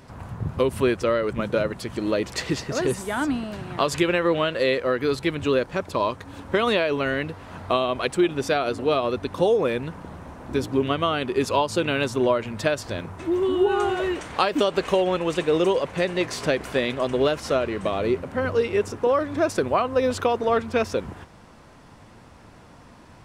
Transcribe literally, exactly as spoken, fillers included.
Hopefully it's all right with my diverticulitis. It was yummy. I was giving everyone a, or I was giving Julia a pep talk. Apparently I learned, um, I tweeted this out as well, that the colon, this blew my mind, is also known as the large intestine. What? I thought the colon was like a little appendix type thing on the left side of your body. Apparently it's the large intestine. Why don't they just call it the large intestine?